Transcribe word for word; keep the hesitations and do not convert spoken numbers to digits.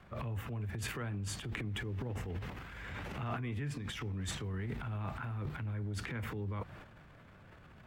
of one of his friends took him to a brothel. Uh, I mean, it is an extraordinary story, uh, uh, and I was careful about